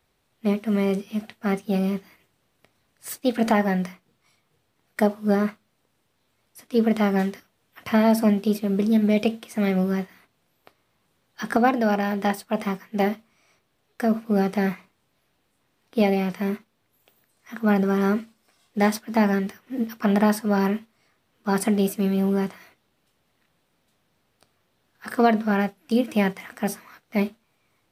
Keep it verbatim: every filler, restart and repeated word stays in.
NATO marriage act पास किया गया था। सती प्रथा का अंत कब हुआ? सती प्रथा का अंत अठारह सौ उनतीस में विलियम बेंटिक के समय में हुआ था। अकबर द्वारा दास प्रथा का अंत कब हुआ था किया गया था? अकबर द्वारा दास प्रथा का अंत पंद्रह सौ बारह बासठ ईस्वी में हुआ था। अकबर द्वारा तीर्थ यात्रा का समाप्त